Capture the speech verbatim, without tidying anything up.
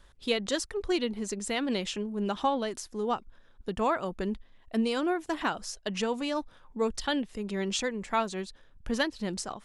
He had just completed his examination when the hall lights flew up, the door opened, and the owner of the house, a jovial, rotund figure in shirt and trousers, presented himself.